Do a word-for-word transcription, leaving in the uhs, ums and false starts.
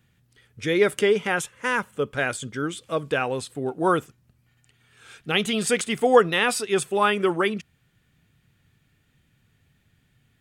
J F K has half the passengers of Dallas-Fort Worth. nineteen sixty-four, NASA is flying the Ranger